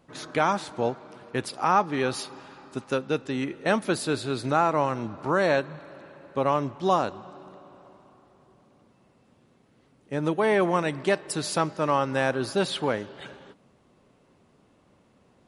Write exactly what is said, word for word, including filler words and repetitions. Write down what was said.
gospel, it's obvious that the, that the emphasis is not on bread, but on blood. And the way I want to get to something on that is this way.